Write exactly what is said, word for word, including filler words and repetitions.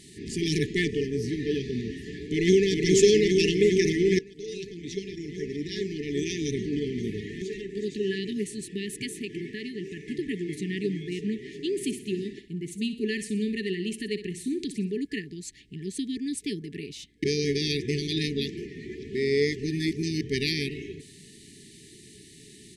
Se la respeto la decisión que ella tomó, pero es una persona para mí que reúne todas las condiciones de integridad y moralidad en la República Dominicana. Por otro lado, Jesús Vázquez, secretario del Partido Revolucionario Moderno, insistió en desvincular su nombre de la lista de presuntos involucrados en los sobornos de Odebrecht. Yo, déjame leer, eh, no esperar